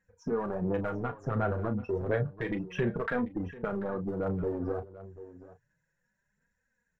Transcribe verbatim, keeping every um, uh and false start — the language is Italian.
Posizione nella nazionale maggiore per il centrocampista neozelandese.